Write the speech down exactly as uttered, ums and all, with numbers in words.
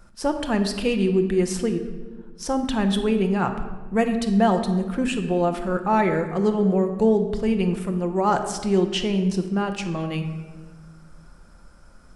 Sometimes Katie would be asleep, sometimes waiting up, ready to melt in the crucible of her ire a little more gold plating from the wrought steel chains of matrimony.